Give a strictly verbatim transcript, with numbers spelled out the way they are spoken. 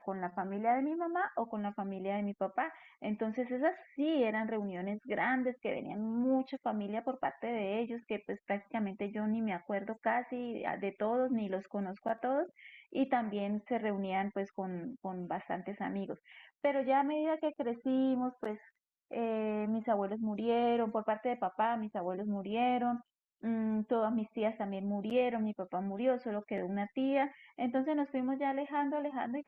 con la familia de mi mamá o con la familia de mi papá. Entonces esas sí eran reuniones grandes, que venían mucha familia por parte de ellos, que pues prácticamente yo ni me acuerdo casi de todos, ni los conozco a todos, y también se reunían pues con, con bastantes amigos. Pero ya a medida que crecimos, pues eh, mis abuelos murieron, por parte de papá, mis abuelos murieron, Mm, todas mis tías también murieron, mi papá murió, solo quedó una tía, entonces nos fuimos ya alejando, alejando y